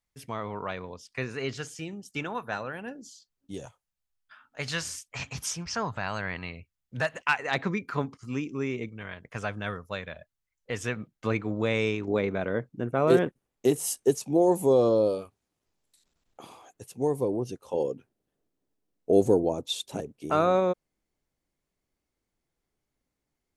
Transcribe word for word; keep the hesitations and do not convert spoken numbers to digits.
Marvel Rivals because it just seems. Do you know what Valorant is? Yeah. It just it seems so Valorant-y. That I, I could be completely ignorant because I've never played it. Is it like way way better than Valorant? It, it's it's more of a it's more of a what's it called? Overwatch type game. Oh.